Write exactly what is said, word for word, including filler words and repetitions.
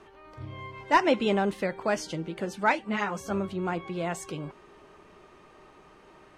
That may be an unfair question because right now some of you might be asking,